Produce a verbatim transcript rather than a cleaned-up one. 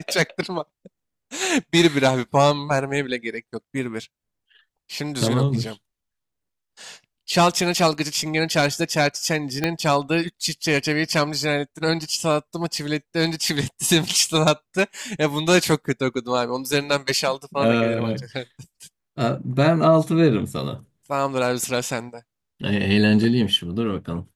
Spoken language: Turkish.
Çaktırma. Bir bir abi. Puan vermeye bile gerek yok. Bir bir. Şimdi düzgün okuyacağım. Tamamdır. Çal çene çalgıcı çingene çarşıda çerçi çencinin çaldığı üç çift çaya çeviyi çamlı cinayettin. Önce çıtalattı mı çiviletti, önce çiviletti seni çıtalattı. Ya bunda da çok kötü okudum abi. Onun üzerinden beş altı falan da gelirim Ee, ancak. Ben altı veririm sana. Tamamdır abi, sıra sende. E, Eğlenceliymiş bu. Dur bakalım.